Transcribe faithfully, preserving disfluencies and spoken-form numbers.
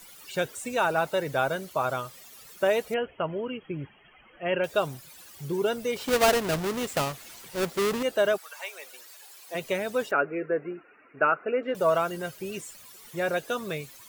शख़्सी आलातर इदारनि पारां तइ थियल समूरी फ़ीस ऐं रक़म दूरंदेशीअ वारे नमूने सां ऐं पूरीअ तरह ॿुधाई वेंदी ऐं कंहिं बि शागिर्द जी दाख़िले जे दौरान इन फ़ीस या रक़म में